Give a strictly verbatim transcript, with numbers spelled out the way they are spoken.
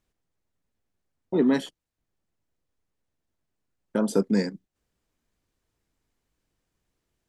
طيب ماشي. خمسة اتنين.